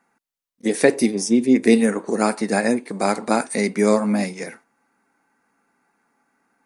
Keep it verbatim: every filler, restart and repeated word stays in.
Gli effetti visivi vennero curati da Eric Barba e Björn Mayer.